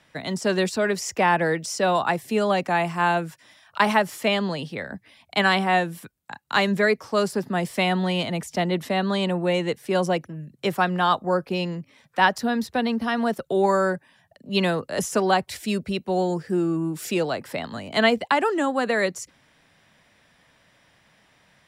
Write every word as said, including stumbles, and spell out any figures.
And so they're sort of scattered. So I feel like I have I have family here, and I have I'm very close with my family and extended family in a way that feels like if I'm not working, that's who I'm spending time with, or, you know, a select few people who feel like family. And I I don't know whether it's